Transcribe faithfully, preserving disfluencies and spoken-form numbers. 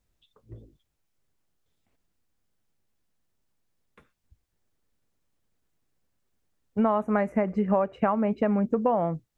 Nossa, mas Red Hot realmente é muito bom.